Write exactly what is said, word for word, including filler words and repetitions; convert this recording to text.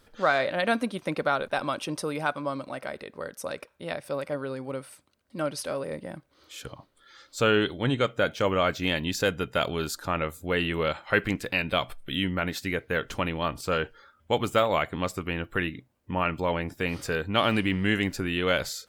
Right. And I don't think you think about it that much until you have a moment like I did where it's like, yeah, I feel like I really would have noticed earlier. Yeah. Sure. So when you got that job at I G N, you said that that was kind of where you were hoping to end up, but you managed to get there at twenty-one. So what was that like? It must have been a pretty mind-blowing thing to not only be moving to the U S,